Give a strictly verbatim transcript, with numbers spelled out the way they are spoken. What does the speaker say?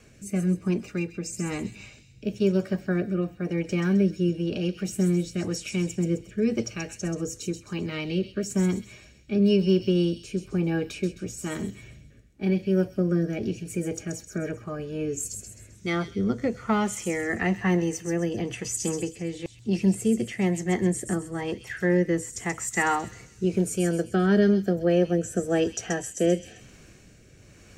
seven point three percent. If you look a little further down, the U V A percentage that was transmitted through the textile was two point nine eight percent and U V B two point zero two percent. And if you look below that, you can see the test protocol used. Now, if you look across here, I find these really interesting because you can see the transmittance of light through this textile. You can see on the bottom the wavelengths of light tested.